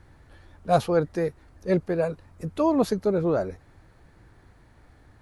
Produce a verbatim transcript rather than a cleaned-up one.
La Suerte, El Peral, en todos los sectores rurales.